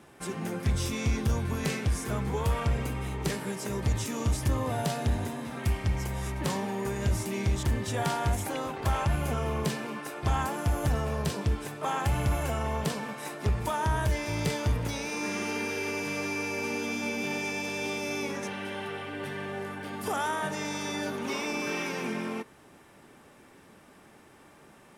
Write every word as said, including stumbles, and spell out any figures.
Одну причину быть с тобой я хотел бы чувствовать, но я слишком часто падал, падал, падал, я падаю вниз, падаю вниз.